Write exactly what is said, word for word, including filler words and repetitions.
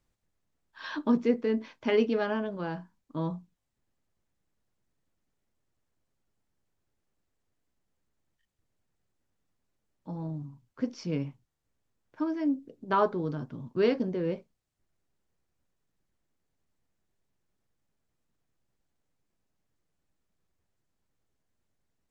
어쨌든 달리기만 하는 거야. 어. 어. 그치. 평생 나도 나도. 왜? 근데 왜?